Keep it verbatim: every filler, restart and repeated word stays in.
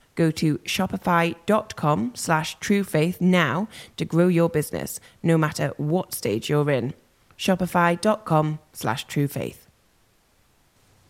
Go to shopify.com slash truefaith now to grow your business, no matter what stage you're in. Shopify.com slash truefaith.